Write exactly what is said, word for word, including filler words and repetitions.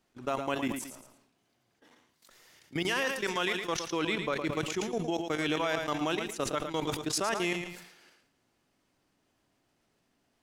когда молиться. Меняет ли молитва что-либо, и почему Бог повелевает нам молиться так много в Писании?